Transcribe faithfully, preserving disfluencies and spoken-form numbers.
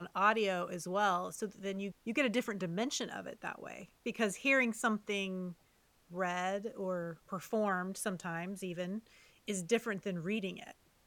audio as well. So then you, you get a different dimension of it that way, because hearing something read or performed sometimes even is different than reading it.